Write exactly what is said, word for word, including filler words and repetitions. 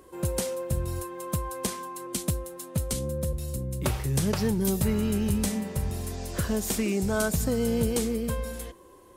एक अजनबी हसीना से